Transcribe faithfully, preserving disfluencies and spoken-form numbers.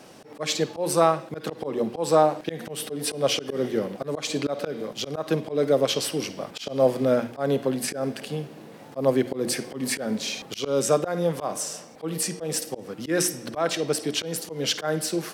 właśnie poza metropolią, poza piękną stolicą naszego regionu. A no właśnie dlatego, że na tym polega wasza służba, szanowne panie policjantki, panowie policjanci, że zadaniem was, Policji Państwowej, jest dbać o bezpieczeństwo mieszkańców